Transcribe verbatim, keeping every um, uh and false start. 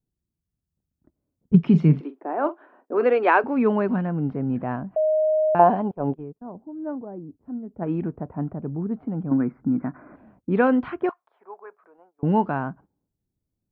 이 퀴즈 드릴까요? 오늘은 야구 용어에 관한 문제입니다. 한 경기에서 홈런과 삼 루타, 이 루타, 단타를 모두 치는 경우가 있습니다. 이런 타격 기록을 부르는 용어가